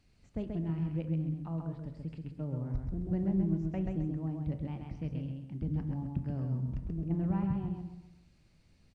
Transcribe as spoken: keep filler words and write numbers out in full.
Statement I had written in August of sixty-four, when Lemon was facing going to Atlantic City and did not want to go. In the right hand